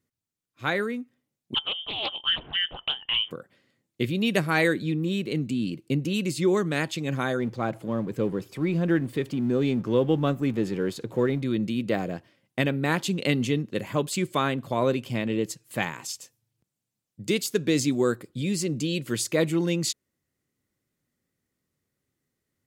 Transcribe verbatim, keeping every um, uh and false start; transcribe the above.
Hiring? If you need to hire, you need Indeed. Indeed is your matching and hiring platform with over three hundred fifty million global monthly visitors, according to Indeed data, and a matching engine that helps you find quality candidates fast. Ditch the busy work. Use Indeed for scheduling,